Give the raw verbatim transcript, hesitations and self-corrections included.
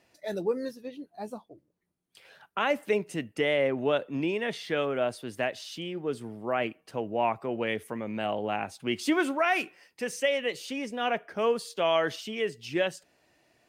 and the women's division as a whole? I think today what Nina showed us was that she was right to walk away from Amel last week. She was right to say that she's not a co-star. She is just